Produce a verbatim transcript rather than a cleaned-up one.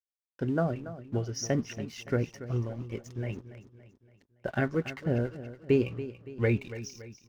The line was essentially straight along its length, the average curve being radius.